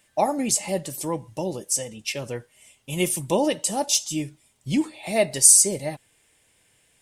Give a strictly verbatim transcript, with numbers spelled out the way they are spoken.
Armies had to throw bullets at each other, and if a bullet touched you, you had to sit out.